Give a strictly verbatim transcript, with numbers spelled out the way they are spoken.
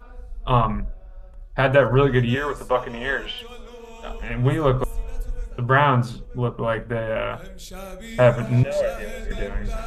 Um, had that really good year with the Buccaneers, and we look. The Browns look like they uh, have no idea what they're doing.